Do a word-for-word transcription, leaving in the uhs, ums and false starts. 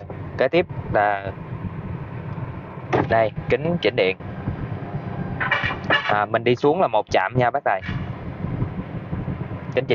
Kế tiếp là đây, kính chỉnh điện. À, mình đi xuống là một chạm nha bác tài.